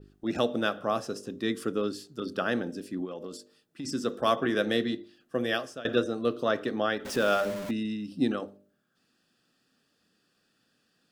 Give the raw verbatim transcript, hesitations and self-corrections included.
we help in that process to dig for those those diamonds, if you will, those pieces of property that maybe from the outside doesn't look like it might uh, be, you know,